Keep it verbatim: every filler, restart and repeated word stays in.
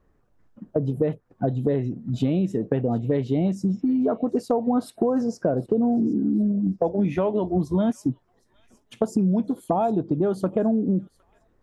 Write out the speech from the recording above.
a, diver, a divergência, perdão, a divergência, e aconteceu algumas coisas, cara, que eu não, não alguns jogos, alguns lances, tipo assim, muito falho, entendeu? Só que era um, um